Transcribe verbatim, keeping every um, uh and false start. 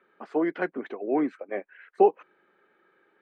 あ、そういうタイプの人が多いんすかね。そう